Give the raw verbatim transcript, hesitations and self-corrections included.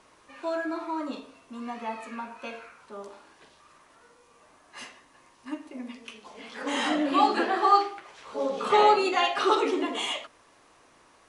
ホールの方にみんなで集まってとなんていうんだっけ、講義台講義台